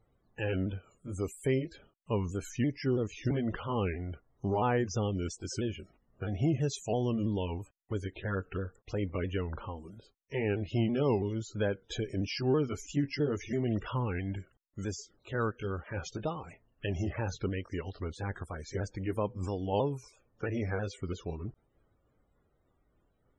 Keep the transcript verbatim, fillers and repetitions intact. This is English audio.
And the fate of the future of humankind rides on this decision. And he has fallen in love with a character played by Joan Collins. And he knows that to ensure the future of humankind, this character has to die. And he has to make the ultimate sacrifice. He has to give up the love that he has for this woman.